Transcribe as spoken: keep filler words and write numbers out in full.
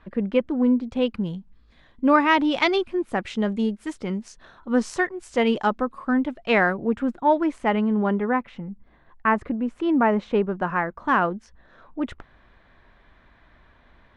I could get the wind to take me, nor had he any conception of the existence of a certain steady upper current of air which was always setting in one direction, as could be seen by the shape of the higher clouds, which